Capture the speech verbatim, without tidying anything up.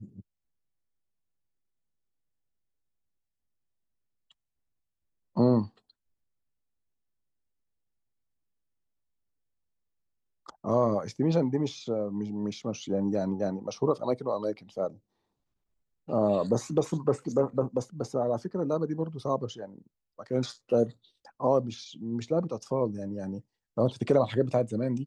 إمم. آه، استيميشن دي مش مش مش مش يعني يعني يعني مشهورة في أماكن وأماكن فعلًا. آه، بس بس بس ب ب بس بس على فكرة اللعبة دي برضه صعبة ش يعني ما كانتش آه، مش مش لعبة أطفال يعني يعني لو أنت بتتكلم عن الحاجات بتاعة زمان دي